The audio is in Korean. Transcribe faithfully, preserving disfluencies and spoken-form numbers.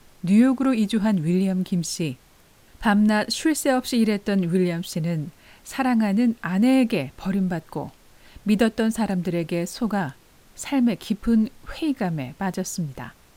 뉴욕으로 이주한 윌리엄 김 씨. 밤낮 쉴 새 없이 일했던 윌리엄 씨는 사랑하는 아내에게 버림받고 믿었던 사람들에게 속아 삶의 깊은 회의감에 빠졌습니다.